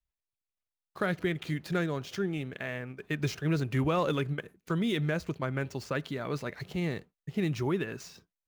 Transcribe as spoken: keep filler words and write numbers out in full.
Crash Bandicoot tonight on stream, and it, the stream doesn't do well. It like for me, it messed with my mental psyche. I was like, I can't, I can't enjoy this.